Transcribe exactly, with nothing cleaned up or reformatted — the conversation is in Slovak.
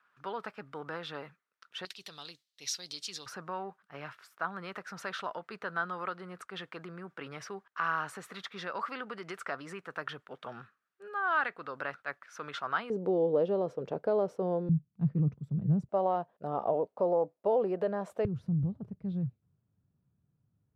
bolo také blbé, že všetky tam mali tie svoje deti so sebou a ja stále nie, tak som sa išla opýtať na novorodenecké, že kedy mi ju prinesú. A sestričky, že o chvíľu bude detská vizita, takže potom. No a reku dobre, tak som išla na izbu, ležela som, čakala som, na chvíľočku som aj zaspala. No a okolo pol jedenástej už som bola taká, že